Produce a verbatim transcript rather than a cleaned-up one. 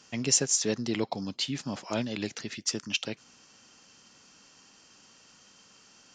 Eingesetzt werden die Lokomotiven auf allen elektrifizierten Strecken.